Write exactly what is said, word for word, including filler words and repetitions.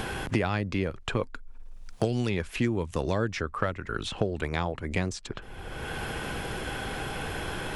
The idea took only a few of the larger creditors holding out against it.